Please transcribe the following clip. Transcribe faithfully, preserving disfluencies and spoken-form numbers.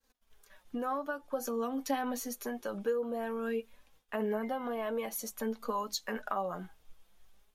Novak was a long-time assistant of Bill Melroy, another Miami assistant coach and alum.